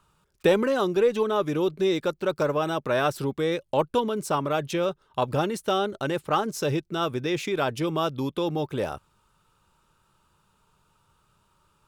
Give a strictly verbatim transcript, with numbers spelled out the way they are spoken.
તેમણે અંગ્રેજોના વિરોધને એકત્ર કરવાના પ્રયાસરૂપે ઓટ્ટોમન સામ્રાજ્ય, અફઘાનિસ્તાન અને ફ્રાન્સ સહિતના વિદેશી રાજ્યોમાં દૂતો મોકલ્યા.